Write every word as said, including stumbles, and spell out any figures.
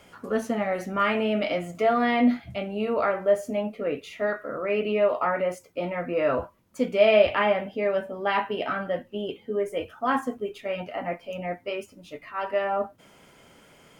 Listeners, my name is Dylan, and you are listening to a Chirp Radio Artist interview. Today, I am here with Lappy on the Beat, who is a classically trained entertainer based in Chicago.